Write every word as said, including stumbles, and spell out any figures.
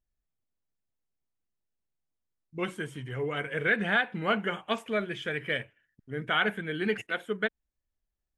بص يا سيدي، هو الريد هات موجه اصلا للشركات، لان انت عارف ان اللينكس نفسه